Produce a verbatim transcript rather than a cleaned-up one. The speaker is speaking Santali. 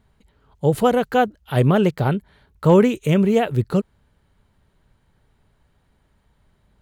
ᱚᱯᱷᱟᱨ ᱟᱠᱟᱫ ᱟᱭᱢᱟ ᱞᱮᱠᱟᱱ ᱠᱟᱹᱣᱰᱤ ᱮᱢ ᱨᱮᱭᱟᱜ ᱵᱤᱠᱚᱞᱯᱚ